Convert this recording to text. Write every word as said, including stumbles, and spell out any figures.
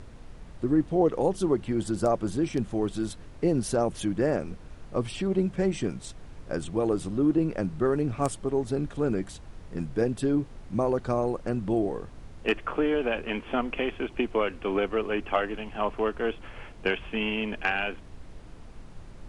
The report also accuses opposition forces in South Sudan of shooting patients, as well as looting and burning hospitals and clinics in Bentiu, Malakal, and Bor. It's clear that in some cases people are deliberately targeting health workers. They're seen as